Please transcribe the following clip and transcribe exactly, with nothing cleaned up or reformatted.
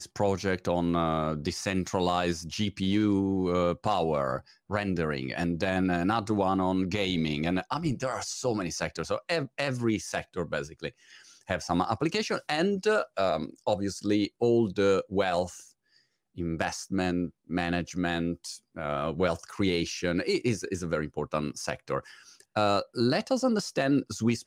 project on uh, decentralized G P U uh, power rendering, and then another one on gaming. And I mean, there are so many sectors. So ev every sector basically have some application, and uh, um, obviously all the wealth investment management, uh, wealth creation is, is a very important sector. Uh, let us understand Swiss